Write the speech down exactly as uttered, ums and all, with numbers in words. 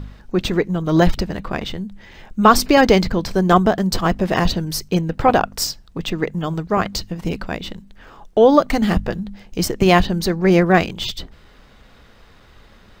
which are written on the left of an equation, must be identical to the number and type of atoms in the products, which are written on the right of the equation. All that can happen is that the atoms are rearranged.